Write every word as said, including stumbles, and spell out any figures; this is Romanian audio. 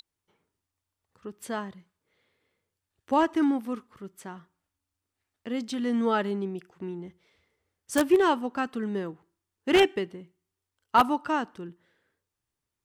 Cruțare. Poate mă vor cruța. Regele nu are nimic cu mine. Să vină avocatul meu. Repede! Avocatul!